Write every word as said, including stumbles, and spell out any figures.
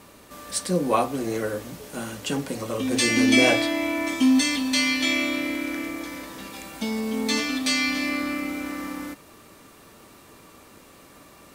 still wobbling or uh, jumping a little bit in the net.